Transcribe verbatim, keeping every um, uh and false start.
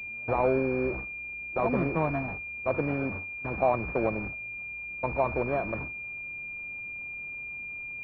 เราเราจะมีตัวนึงเราจะมีมังกรตัวหนึ่งมังกรตัวนี้มัน